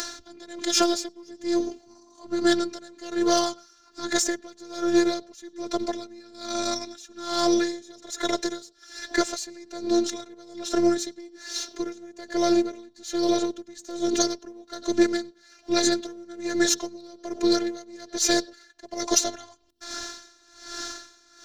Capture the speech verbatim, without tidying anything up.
അങ്ങനെ sa positivo ovviamente che arriva anche se pode dar possible tant per la via nacional i altres carreteres que faciliten doncs l'arribada del nostre municipi, però és veritat que la liberalització de les autopistes doncs ha de provocar que òbviament la gent trobi una via més còmoda per poder arribar via P set cap a la Costa Brava.